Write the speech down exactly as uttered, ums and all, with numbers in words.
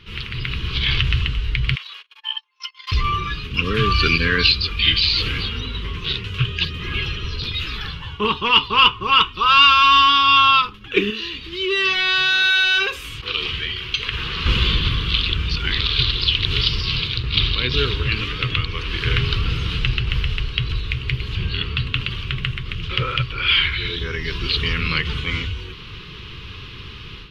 Where is the nearest piece? Yes! Why is there a random pet on left the egg? Uh, I really gotta get this game like thingy.